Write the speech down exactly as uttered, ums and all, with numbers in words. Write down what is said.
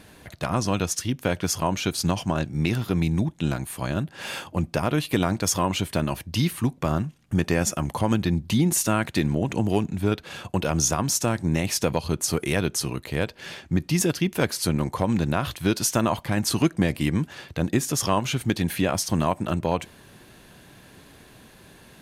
Da soll das Triebwerk des Raumschiffs nochmal mehrere Minuten lang feuern und dadurch gelangt das Raumschiff dann auf die Flugbahn, mit der es am kommenden Dienstag den Mond umrunden wird und am Samstag nächster Woche zur Erde zurückkehrt. Mit dieser Triebwerkszündung kommende Nacht wird es dann auch kein Zurück mehr geben. Dann ist das Raumschiff mit den vier Astronauten an Bord